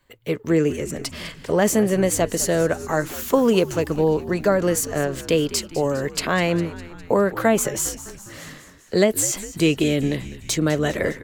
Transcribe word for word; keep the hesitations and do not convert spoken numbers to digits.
It really isn't. The lessons in this episode are fully applicable regardless of date or time or crisis. Let's dig in to my letter.